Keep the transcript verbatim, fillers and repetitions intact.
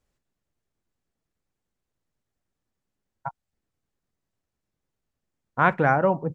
Ah, claro.